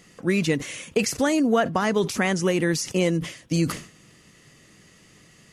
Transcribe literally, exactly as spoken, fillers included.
region. Explain what Bible translators in the Ukraine